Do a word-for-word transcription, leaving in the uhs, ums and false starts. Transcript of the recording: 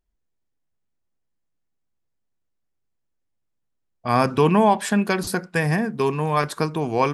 आ, दोनों ऑप्शन कर सकते हैं। दोनों आजकल तो वॉल